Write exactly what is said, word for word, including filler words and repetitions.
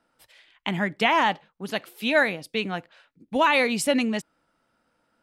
And her dad was like furious, being like, why are you sending this